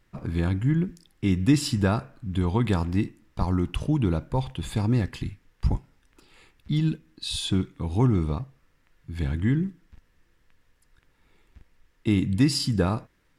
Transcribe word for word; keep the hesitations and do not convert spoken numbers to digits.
virgule, et décida de regarder par le trou de la porte fermée à clé. Point. Il se releva, virgule, et décida